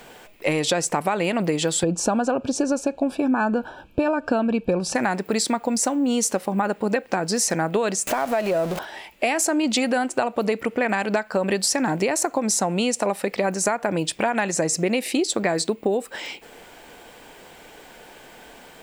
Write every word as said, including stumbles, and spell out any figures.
é, já está valendo desde a sua edição, mas ela precisa ser confirmada pela Câmara e pelo Senado. E por isso uma comissão mista, formada por deputados e senadores, está avaliando essa medida antes dela poder ir para o plenário da Câmara e do Senado. E essa comissão mista ela foi criada exatamente para analisar esse benefício, o gás do povo,